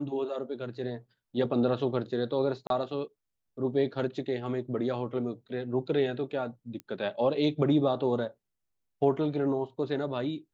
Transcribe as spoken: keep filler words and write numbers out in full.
दो हजार रुपये खर्च रहे हैं या पंद्रह सौ खर्च रहे हैं, तो अगर सतारह सौ रुपये खर्च के हम एक बढ़िया होटल में रुक रहे हैं तो क्या दिक्कत है। और एक बड़ी बात और है, होटल किरणोस्को से ना भाई